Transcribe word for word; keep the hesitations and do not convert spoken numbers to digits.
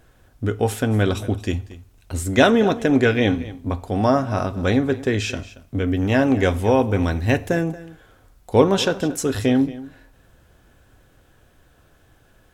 באופן מלאכותי. אז גם אם אתם גרים בקומה ה-ארבעים ותשע בבניין גבוה במנהטן, כל מה שאתם צריכים